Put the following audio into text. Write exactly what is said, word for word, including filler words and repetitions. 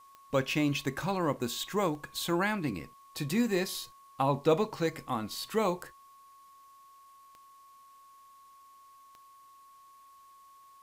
but change the color of the stroke surrounding it. To do this, I'll double-click on Stroke,